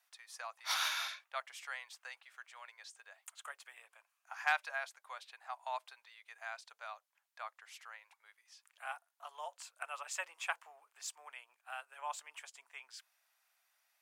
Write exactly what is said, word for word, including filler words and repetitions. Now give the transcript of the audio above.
to Southeastern. Doctor Strange, thank you for joining us today. It's great to be here, Ben. I have to ask the question, how often do you get asked about Doctor Strange movies? Uh, a lot, and as I said in chapel this morning, uh, there are some interesting things